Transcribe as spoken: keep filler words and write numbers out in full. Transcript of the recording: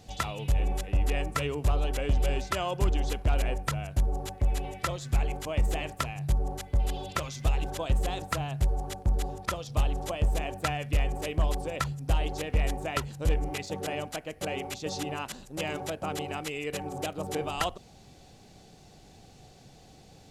Chciał więcej i więcej, uważaj, byś, byś nie obudził się w karetce. Ktoś wali w twoje serce, ktoś wali w twoje serce, ktoś wali w twoje serce. Więcej mocy, dajcie więcej. Rym mi się kleją tak jak klei mi się sina. Nie amfetamina mi rym z gardła spływa od...